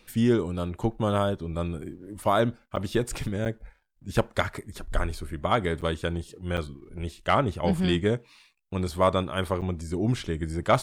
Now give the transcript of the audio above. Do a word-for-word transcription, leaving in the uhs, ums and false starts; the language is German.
viel und dann guckt man halt und dann, vor allem habe ich jetzt gemerkt, ich habe gar, ich habe gar nicht so viel Bargeld, weil ich ja nicht mehr, nicht gar nicht auflege. Mhm. Und es war dann einfach immer diese Umschläge, diese